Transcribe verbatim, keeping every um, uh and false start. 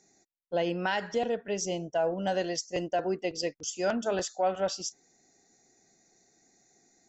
La imatge representa una de les trenta-vuit execucions a les quals va assistir.